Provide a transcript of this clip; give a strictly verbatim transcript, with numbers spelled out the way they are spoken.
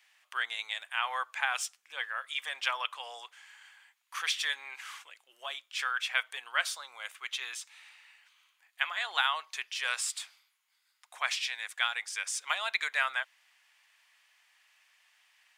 bringing in our past, like our evangelical Christian, like white church have been wrestling with, which is, am I allowed to just question if God exists? Am I allowed to go down that?